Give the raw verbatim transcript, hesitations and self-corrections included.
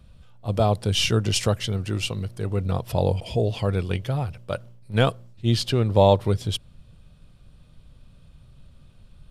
about the sure destruction of Jerusalem if they would not follow wholeheartedly God. But no, he's too involved with his